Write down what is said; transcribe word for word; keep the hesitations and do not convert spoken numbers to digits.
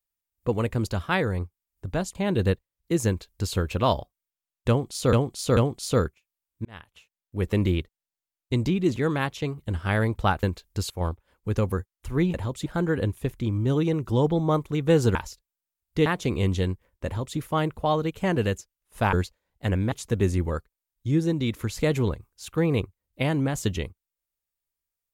But when it comes to hiring, the best candidate isn't to search at all. Don't search, don't search, don't search. Match with Indeed. Indeed is your matching and hiring platform to form with over three that helps you one hundred fifty million global monthly visitors. The matching engine that helps you find quality candidates, faster, and match the busy work. Use Indeed for scheduling, screening, and messaging.